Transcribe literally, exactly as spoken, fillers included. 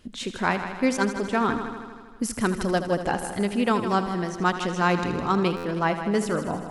she cried. "Here's Uncle John, who's come to live with us, and if you don't love him as much as I do, I'll make your life miserable."